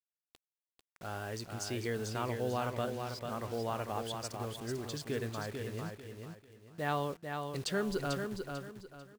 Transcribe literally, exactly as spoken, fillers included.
Uh, as you can uh, see here, there's not a whole lot of buttons, not a whole lot of options to go through, which is good in my opinion. Now, now in terms of